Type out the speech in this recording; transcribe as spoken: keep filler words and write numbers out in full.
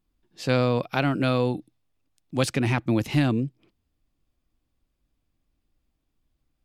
So I don't know what's going to happen with him.